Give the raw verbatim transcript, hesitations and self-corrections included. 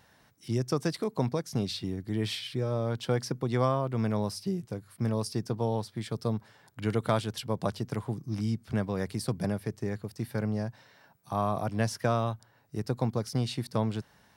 Je to teďko komplexnější. Když člověk se podívá do minulosti, tak v minulosti to bylo spíš o tom, kdo dokáže třeba platit trochu líp, nebo jaký jsou benefity jako v té firmě. A, a dneska je to komplexnější v tom, že